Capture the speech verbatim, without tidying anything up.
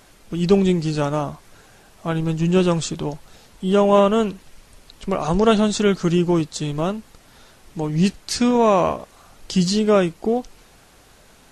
뭐 이동진 기자나 아니면 윤여정 씨도 이 영화는 정말 암울한 현실을 그리고 있지만 뭐 위트와 기지가 있고